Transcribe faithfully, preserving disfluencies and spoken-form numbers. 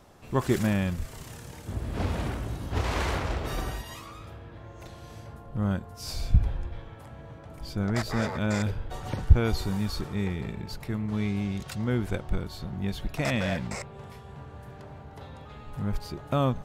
Rocket Man. Right. So is that a person? Yes it is. Can we move that person? Yes we can. We have to, oh,